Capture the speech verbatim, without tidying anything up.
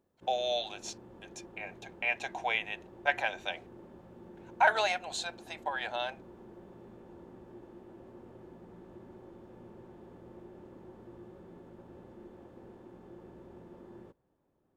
old, it's, it's antiquated, that kind of thing. I really have no sympathy for you, hon.